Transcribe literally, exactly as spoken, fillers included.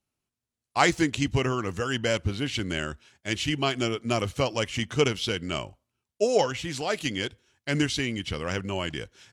I think he put her in a very bad position there, and she might not, not have felt like she could have said no. Or she's liking it, and they're seeing each other. I have no idea.